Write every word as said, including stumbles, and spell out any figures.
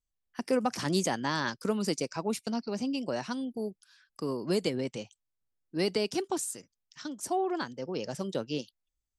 학교를 막 다니잖아. 그러면서 이제 가고 싶은 학교가 생긴 거야. 한국 그 외대 외대 외대 캠퍼스. 한, 서울은 안 되고 얘가 성적이.